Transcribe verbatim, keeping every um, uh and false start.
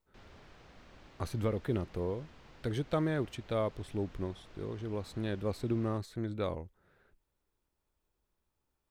asi dva roky na to, takže tam je určitá posloupnost, jo, že vlastně dva tisíce sedmnáct se mi zdál